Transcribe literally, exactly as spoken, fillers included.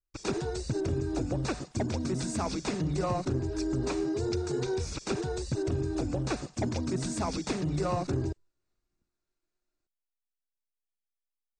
This is how we do, y'all. This is how we do, y'all.